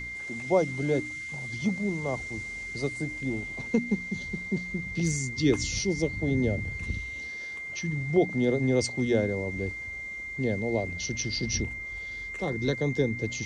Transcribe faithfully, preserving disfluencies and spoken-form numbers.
Бать, блядь, въебу нахуй зацепил. Пиздец, что за хуйня? Чуть бок мне не расхуярило, блядь. Не, ну ладно, шучу, шучу. Так, для контента чуть-чуть.